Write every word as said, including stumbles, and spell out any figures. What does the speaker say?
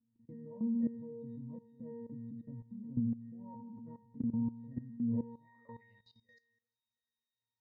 Im Norden der preußischen Hauptstadt ist die Trassierung vor und nach dem Ortskern nord-süd orientiert.